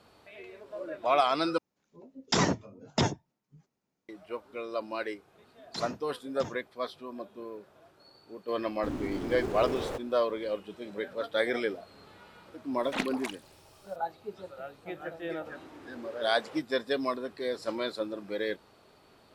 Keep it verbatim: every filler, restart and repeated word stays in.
ಭಾಳ ಆನಂದ ಜೋಕ್ಗಳೆಲ್ಲ ಮಾಡಿ ಸಂತೋಷದಿಂದ ಬ್ರೇಕ್ಫಾಸ್ಟು ಮತ್ತು ಊಟವನ್ನು ಮಾಡ್ತೀವಿ. ಹೀಗಾಗಿ ಭಾಳ ದಿವಸದಿಂದ ಅವ್ರಿಗೆ ಅವ್ರ ಜೊತೆಗೆ ಬ್ರೇಕ್ಫಾಸ್ಟ್ ಆಗಿರಲಿಲ್ಲ, ಅದಕ್ಕೆ ಮಾಡೋಕ್ಕೆ ಬಂದಿದೆ. ರಾಜಕೀಯ ಚರ್ಚೆ ಮಾಡೋದಕ್ಕೆ ಸಮಯ ಸಂದರ್ಭ ಬೇರೆ